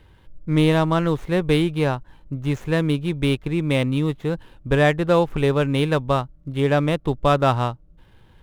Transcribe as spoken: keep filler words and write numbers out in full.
मेरा मन उसलै बेही गेआ जिसलै मिगी बेकरी मेन्यु च ब्रैड्ड दा ओह् फ्लेवर नेईं लब्भा जेह्ड़ा में तुप्पा दा हा।